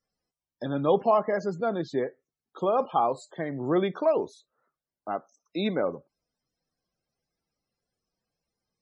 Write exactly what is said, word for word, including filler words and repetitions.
and I know podcast has done this yet, Clubhouse came really close. I emailed them.